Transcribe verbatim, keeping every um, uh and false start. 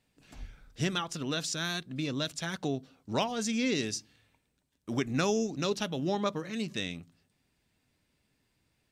him out to the left side to be a left tackle, raw as he is, with no no type of warm up or anything.